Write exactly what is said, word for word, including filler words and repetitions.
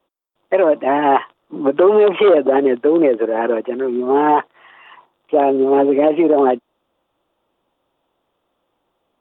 အဲ့တော့ဒါမတုံးမျိုးဖြစ်ရတဲ့နဲ့တုံးနေဆိုတာတော့ကျွန်တော်မြန်မာကြာမြန်မာစကားရှိတော့